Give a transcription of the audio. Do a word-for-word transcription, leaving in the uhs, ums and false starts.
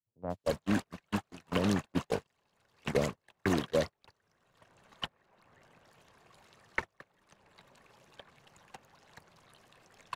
not that deep, it teaches many people. Again, pretty aggressive.